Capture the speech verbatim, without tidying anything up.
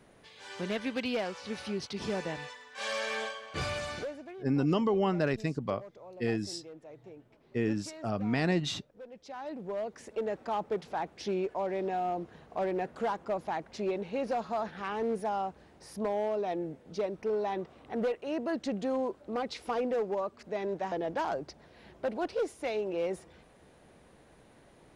when everybody else refused to hear them. And the number one that I think about is is uh, manage. When a child works in a carpet factory or in a or in a cracker factory, and his or her hands are small and gentle, and and they're able to do much finer work than an adult. But what he's saying is,